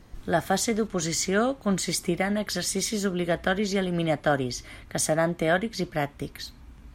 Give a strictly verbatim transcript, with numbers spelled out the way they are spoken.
La fase d'oposició consistirà en exercicis obligatoris i eliminatoris, que seran teòrics i pràctics.